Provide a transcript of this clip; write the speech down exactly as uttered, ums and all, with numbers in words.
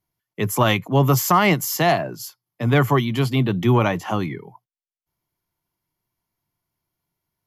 It's like, well, the science says, and therefore you just need to do what I tell you.